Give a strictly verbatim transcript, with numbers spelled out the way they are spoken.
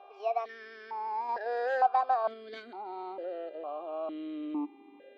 يدا ومولا